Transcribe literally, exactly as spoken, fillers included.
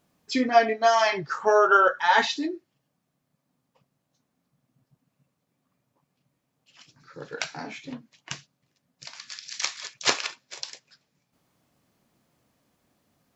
two ninety-nine Carter Ashton. Carter Ashton.